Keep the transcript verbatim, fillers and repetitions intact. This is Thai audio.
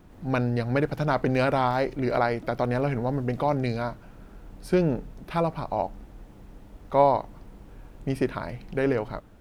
มันยังไม่ได้พัฒนาเป็นเนื้อร้ายหรืออะไรแต่ตอนนี้เราเห็นว่ามันเป็นก้อนเนื้อซึ่งถ้าเราผ่าออกก็มีสิทธิ์หายได้เร็วครับ